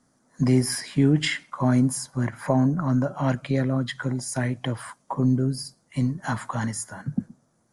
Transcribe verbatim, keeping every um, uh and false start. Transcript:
These huge coins were found on the archaeological site of Kunduz in Afghanistan.